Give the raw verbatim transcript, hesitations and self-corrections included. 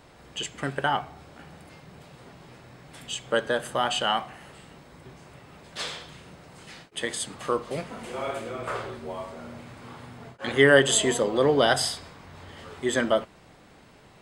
just primp it out. Spread that flash out. Take some purple. And here I just use a little less, using about